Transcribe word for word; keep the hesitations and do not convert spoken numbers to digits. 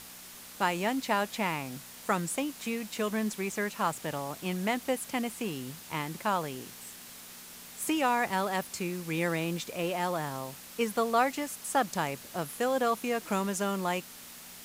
by Yunchao Chang from Saint Jude Children's Research Hospital in Memphis, Tennessee, and colleagues. C R L F two rearranged A L L is the largest subtype of Philadelphia chromosome-like